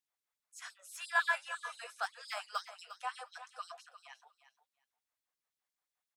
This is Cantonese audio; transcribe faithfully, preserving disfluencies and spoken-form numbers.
陳師奶要去粉嶺樂園街揾嗰條人。